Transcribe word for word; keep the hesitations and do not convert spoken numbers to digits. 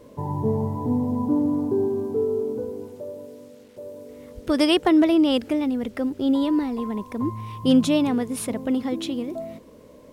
புதுகை பண்பலை நேயர்கள் அனைவருக்கும் இனிய மாலை வணக்கம். இன்றைய நமது சிறப்பு நிகழ்ச்சியில்